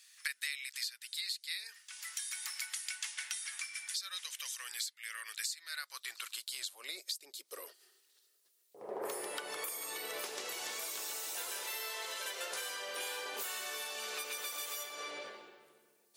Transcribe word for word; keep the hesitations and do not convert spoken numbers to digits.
Πεντέλη της Αττικής και... σαράντα οκτώ χρόνια συμπληρώνονται σήμερα από την τουρκική εισβολή στην Κύπρο.